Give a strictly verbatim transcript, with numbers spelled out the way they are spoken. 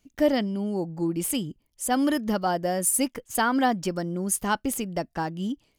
ಸಿಖ್ಖರನ್ನು ಒಗ್ಗೂಡಿಸಿ ಸಮೃದ್ಧವಾದ ಸಿಖ್ ಸಾಮ್ರಾಜ್ಯವನ್ನು ಸ್ಥಾಪಿಸಿದ್ದಕ್ಕಾಗಿ